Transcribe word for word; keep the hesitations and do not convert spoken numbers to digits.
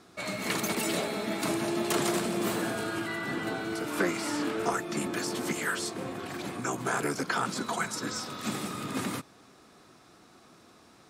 To face our deepest fears, no matter the consequences.